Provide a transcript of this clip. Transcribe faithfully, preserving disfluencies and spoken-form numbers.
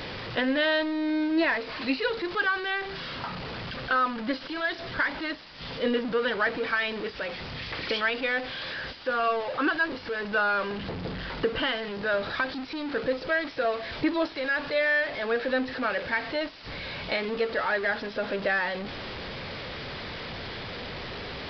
And then, yeah, do you see those people down there? Um, the Steelers practice in this building right behind this, like, thing right here. So, I'm not done this with um, the Pen, the hockey team for Pittsburgh. So, people will stand out there and wait for them to come out and practice and get their autographs and stuff like that. And